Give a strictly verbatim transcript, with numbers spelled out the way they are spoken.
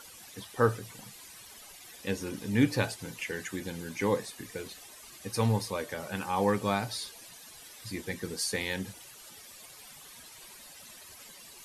His perfect one. As a New Testament church, we then rejoice because it's almost like a, an hourglass, as you think of the sand